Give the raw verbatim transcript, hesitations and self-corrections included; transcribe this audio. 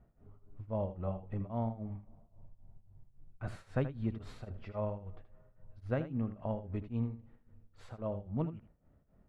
والا امام السید السجاد زین العابدین سلام